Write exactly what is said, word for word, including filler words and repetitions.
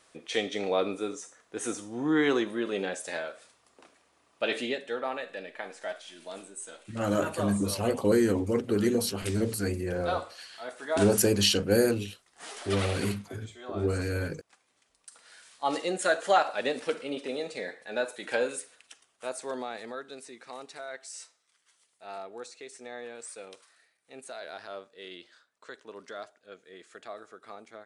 changing lenses. This is really, really nice to have. But if you get dirt on it, then it kind of scratches your lenses. So لا لا that's كانت also. مسرحية قوية، وبرضه ليه مسرحيات زي Oh, I forgot. الواد سيد الشغال وإيه I just و realized. On the inside flap, I didn't put anything in here, and that's because that's where my emergency contacts, uh, worst case scenario. So inside I have a quick little draft of a photographer contract.